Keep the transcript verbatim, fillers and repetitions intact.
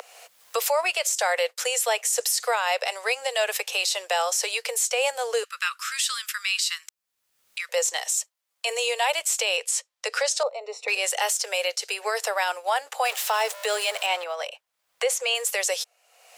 Before we get started, please like, subscribe, and ring the notification bell so you can stay in the loop about crucial information in your business. In the United States, the crystal industry is estimated to be worth around one point five billion dollars annually. This means there's a huge